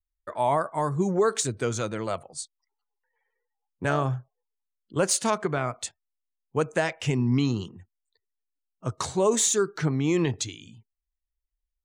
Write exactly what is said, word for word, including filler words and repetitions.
are or who works at those other levels. Now, let's talk about what that can mean. A closer community